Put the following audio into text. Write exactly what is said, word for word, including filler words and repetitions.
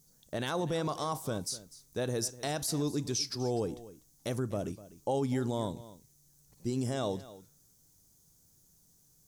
An Alabama offense that has absolutely destroyed everybody all year long, being held